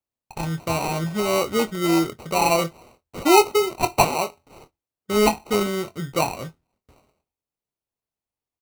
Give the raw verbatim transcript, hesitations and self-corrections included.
and so I'm here with you today talking about letting go.